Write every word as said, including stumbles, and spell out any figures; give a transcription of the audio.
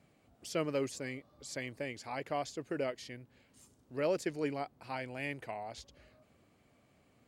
some of those thing, same things, high cost of production, relatively high land cost,